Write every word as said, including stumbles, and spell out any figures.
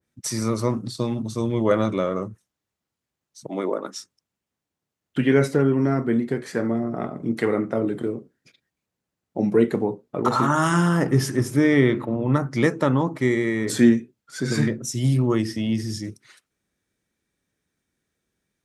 Sí, son, son, son, son muy buenas, la verdad. Son muy buenas. Tú llegaste a ver una película que se llama Inquebrantable, creo. Unbreakable, algo así. Ah, es, es de como un atleta, ¿no? Que Sí, sí, sí. se- Sí, güey, sí, sí, sí.